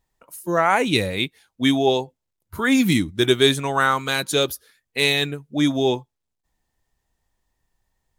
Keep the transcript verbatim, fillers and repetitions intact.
Friday, we will preview the divisional round matchups, and we will